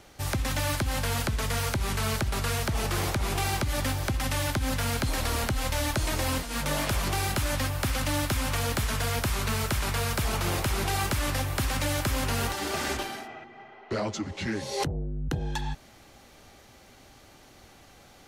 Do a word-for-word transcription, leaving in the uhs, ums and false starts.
Bow to the king.